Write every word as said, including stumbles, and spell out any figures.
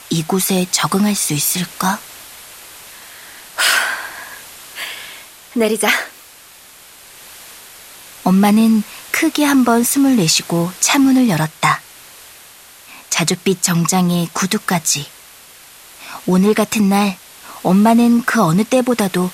이곳에 적응할 수 있을까? 내리자. 엄마는 크게 한번 숨을 내쉬고 차문을 열었다. 자줏빛 정장에 구두까지. 오늘 같은 날 엄마는 그 어느 때보다도